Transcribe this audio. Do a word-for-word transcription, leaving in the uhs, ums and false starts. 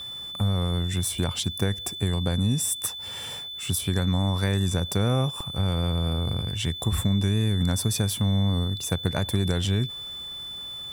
Euh, je suis architecte et urbaniste. Je suis également réalisateur. Euh, j'ai cofondé une association euh, qui s'appelle Atelier d'Alger.